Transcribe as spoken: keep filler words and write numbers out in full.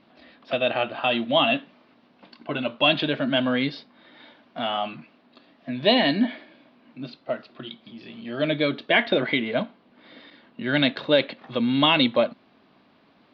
set that how, how you want it, put in a bunch of different memories, um, and then, this part's pretty easy, you're going to go back to the radio, you're going to click the Mani button,